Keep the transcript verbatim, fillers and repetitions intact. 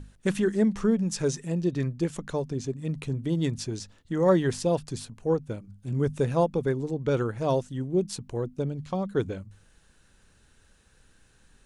If your imprudence has ended in difficulties and inconveniences, you are yourself to support them, and with the help of a little better health you would support them and conquer them.